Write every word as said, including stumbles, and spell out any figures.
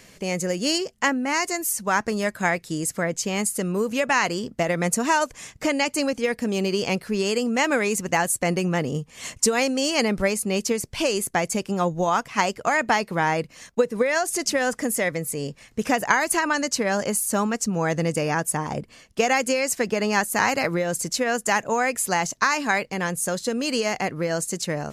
Angela Yee, imagine swapping your car keys for a chance to move your body, better mental health, connecting with your community, and creating memories without spending money. Join me and embrace nature's pace by taking a walk, hike, or a bike ride with Rails to Trails Conservancy, because our time on the trail is so much more than a day outside. Get ideas for getting outside at rails to trails dot org slash iHeart and on social media at Rails to Trails.